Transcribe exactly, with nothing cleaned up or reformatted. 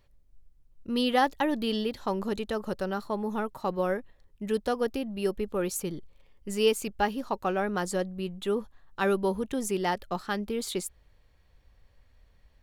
মীৰাট আৰু দিল্লীত সংঘটিত ঘটনাসমূহৰ খবৰ দ্ৰুতগতিত বিয়পি পৰিছিল, যিয়ে চিপাহীসকলৰ মাজত বিদ্ৰোহ আৰু বহুতো জিলাত অশান্তিৰ সৃষ্টি কৰিছিল।